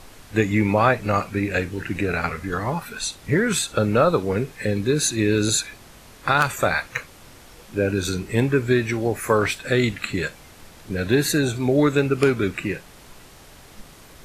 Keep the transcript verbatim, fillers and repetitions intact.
that you might not be able to get out of your office. Here's another one, and this is I FAK. That is an individual first aid kit. Now this is more than the boo-boo kit.